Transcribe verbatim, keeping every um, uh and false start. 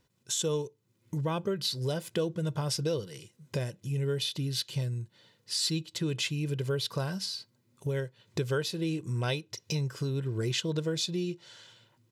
So Roberts left open the possibility that universities can seek to achieve a diverse class, where diversity might include racial diversity,